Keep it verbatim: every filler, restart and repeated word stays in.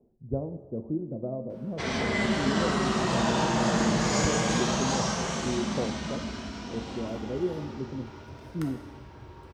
ganska skilda världar. Den här i Karlstad, och det var ju en liksom stor